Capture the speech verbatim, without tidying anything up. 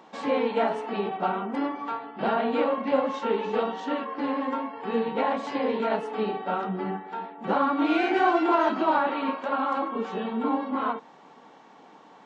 Șeia spipamă, da eu beau și joc și cânt, Câdea șeia spipamă, da mereu mă doare capul și nu mă